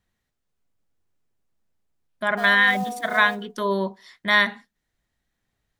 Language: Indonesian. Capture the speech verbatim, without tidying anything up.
karena diserang gitu. Nah,